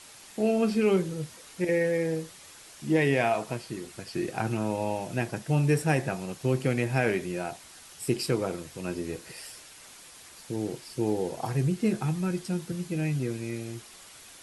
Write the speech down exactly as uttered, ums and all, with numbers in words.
面白いです。へえ。いやいや、おかしい、おかしい。あのーなんか飛んで埼玉の東京に入るには関所があるのと同じで。そうそう。あれ見て、あんまりちゃんと見てないんだよね。